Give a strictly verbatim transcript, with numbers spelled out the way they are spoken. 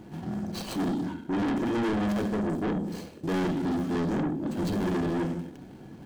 우리 훈련을 살펴보고 내일 그 전체적인